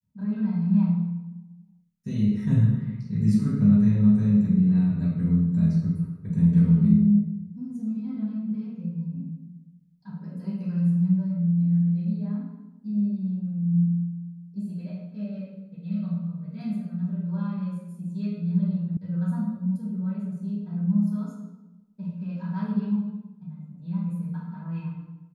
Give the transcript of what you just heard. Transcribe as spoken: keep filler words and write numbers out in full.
Doy luna de miel. Sí, eh, disculpa, no te, no te entendí la, la pregunta, disculpa que te interrumpí. Em, mm, se me viene a la mente que aprovechar este conocimiento en, en hotelería y, mm, y si crees que, que tiene como competencia con otros lugares, si sigue teniendo linda. Lo que pasa con muchos lugares así hermosos es que acá diríamos en Argentina que se bastardean.